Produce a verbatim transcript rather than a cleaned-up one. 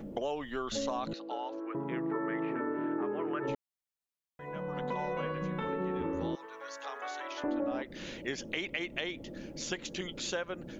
blow your socks off with information. I want to let you know the number to call in if you want to get involved in this conversation tonight is eight eight eight, six two seven,